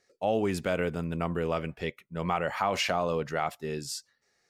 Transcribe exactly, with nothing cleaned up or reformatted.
always better than the number eleven pick, no matter how shallow a draft is.